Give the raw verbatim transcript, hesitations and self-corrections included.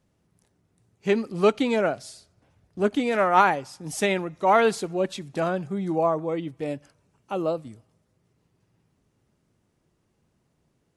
Him looking at us, looking in our eyes and saying, regardless of what you've done, who you are, where you've been, I love you.